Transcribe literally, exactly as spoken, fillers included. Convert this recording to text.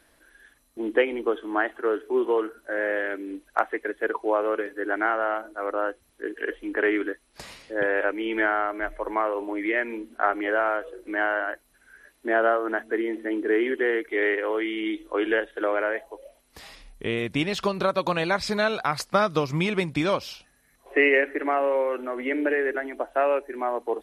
un técnico, es un maestro del fútbol, eh, hace crecer jugadores de la nada, la verdad es, es increíble. Eh, a mí me ha, me ha formado muy bien, a mi edad me ha, me ha dado una experiencia increíble que hoy, hoy le, se lo agradezco. Eh, ¿Tienes contrato con el Arsenal hasta dos mil veintidós? Sí, he firmado en noviembre del año pasado, he firmado por